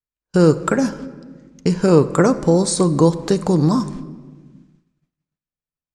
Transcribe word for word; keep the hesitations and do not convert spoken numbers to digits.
Høkle. Jeg høkla på så godt jeg kunne.